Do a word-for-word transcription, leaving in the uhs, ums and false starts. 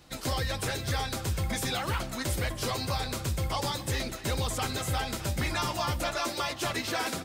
Call your attention. Me still a rock with Spectrum band. I one thing you must understand. Me now water than my tradition.